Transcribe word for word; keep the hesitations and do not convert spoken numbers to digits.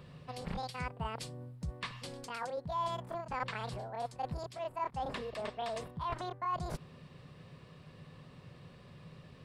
anything on them. Now we get into the microwave, the keepers of the heater rays. Everybody